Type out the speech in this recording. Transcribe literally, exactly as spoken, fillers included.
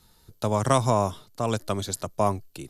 rahaa tallettamisesta pankkiin.